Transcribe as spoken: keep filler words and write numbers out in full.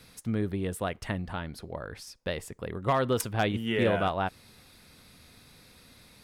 movie is like ten times worse, basically, regardless of how you yeah. feel about last